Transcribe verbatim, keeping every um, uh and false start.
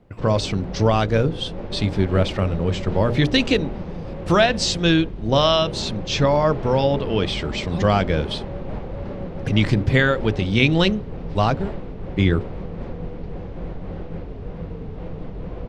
across from Drago's Seafood Restaurant and Oyster Bar. If you're thinking Fred Smoot loves some char-broiled oysters from Drago's, and you can pair it with a Yuengling lager beer,